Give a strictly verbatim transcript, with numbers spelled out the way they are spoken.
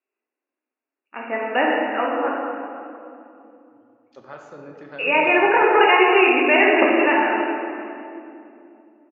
عشان بس اول مره. طب حاسه ان انت فاهمه يعني انا ممكن اتفرج عليه تاني فاهم بس لا